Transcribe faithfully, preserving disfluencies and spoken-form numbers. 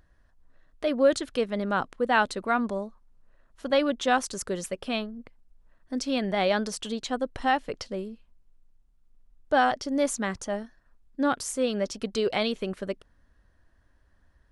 They would have given him up without a grumble, for they were just as good as the king, and he and they understood each other perfectly. But in this matter, not seeing that he could do anything for the